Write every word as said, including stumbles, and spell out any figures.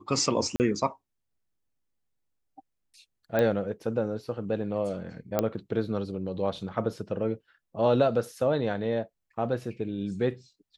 القصه الاصليه، صح؟ ايوه، انا تصدق انا لسه واخد بالي ان هو يعني ليه علاقه بريزنرز بالموضوع عشان حبست الراجل. اه لا بس ثواني، يعني هي حبست البيت